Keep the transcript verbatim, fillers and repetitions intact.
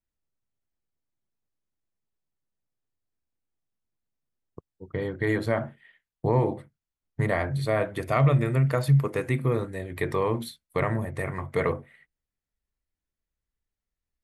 Ok, ok, o sea, wow. Mira, o sea, yo estaba planteando el caso hipotético donde en el que todos fuéramos eternos, pero